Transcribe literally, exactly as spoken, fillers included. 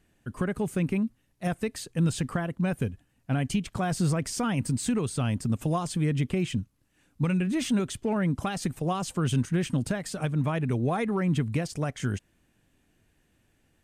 critical thinking, ethics, and the Socratic method, and I teach classes like science and pseudoscience and the philosophy of education. But in addition to exploring classic philosophers and traditional texts, I've invited a wide range of guest lecturers